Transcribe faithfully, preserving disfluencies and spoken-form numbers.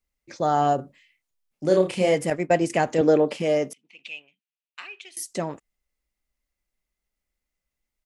club, little kids, everybody's got their little kids, thinking, I just don't